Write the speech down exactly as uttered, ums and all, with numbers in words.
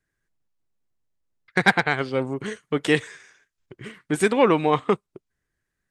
J'avoue. Ok. Mais c'est drôle au moins.